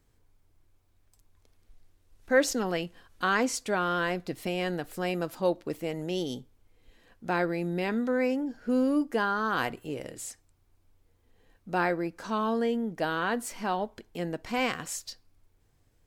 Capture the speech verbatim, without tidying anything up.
Personally, I strive to fan the flame of hope within me by remembering who God is, by recalling God's help in the past,